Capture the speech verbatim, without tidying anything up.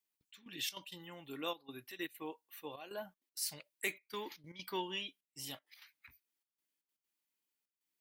Tous les champignons de l'ordre des Thelephorales sont ectomycorhiziens.